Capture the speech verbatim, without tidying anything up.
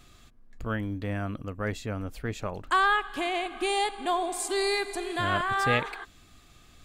bring down the ratio and the threshold. I can't get no sleep tonight. Uh, attack.